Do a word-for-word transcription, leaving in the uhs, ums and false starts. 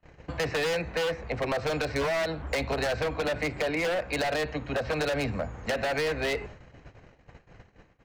Antecedentes, información residual, en coordinación con la Fiscalía y la reestructuración de la misma, y a través de